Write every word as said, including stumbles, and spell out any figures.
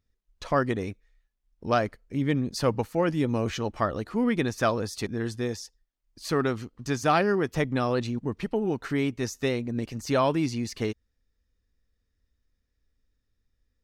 targeting, like even so before the emotional part, like who are we going to sell this to? There's this sort of desire with technology where people will create this thing and they can see all these use cases.